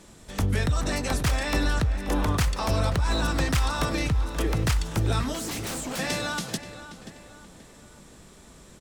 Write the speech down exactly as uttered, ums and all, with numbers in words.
Ven, no tengas pena, ahora báilame, mami, la música suena.